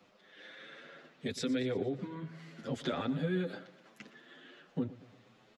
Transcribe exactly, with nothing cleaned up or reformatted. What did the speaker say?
Jetzt sind wir hier oben auf der Anhöhe und